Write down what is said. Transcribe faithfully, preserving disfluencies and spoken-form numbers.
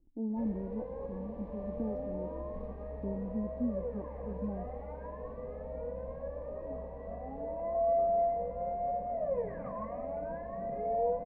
Orlando watched him until the door closed. Then he too dropped his knife.